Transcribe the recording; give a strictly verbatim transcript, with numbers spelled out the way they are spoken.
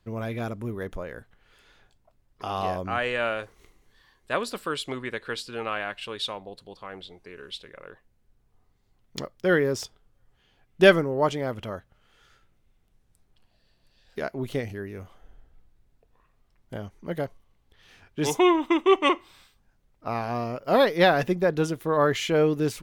when I got a Blu-ray player. Um, yeah, I uh, that was the first movie that Kristen and I actually saw multiple times in theaters together. Oh, there he is. Devin, we're watching Avatar. Yeah, we can't hear you. Yeah, okay. Just uh, all right, yeah, I think that does it for our show this